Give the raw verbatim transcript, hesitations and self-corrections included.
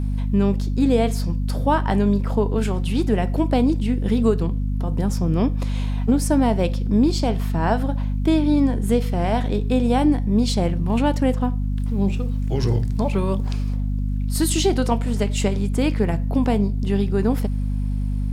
Donc il et elle sont trois à nos micros aujourd'hui de la compagnie du Rigodon, porte bien son nom. Nous sommes avec Michel Favre, Perrine Zeffer et Eliane Michel. Bonjour à tous les trois. Bonjour. Bonjour. Bonjour. Ce sujet est d'autant plus d'actualité que la compagnie du Rigodon fait